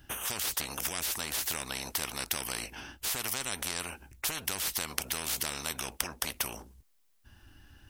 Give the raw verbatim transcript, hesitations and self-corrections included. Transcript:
hosting własnej strony internetowej, serwera gier czy dostęp do zdalnego pulpitu.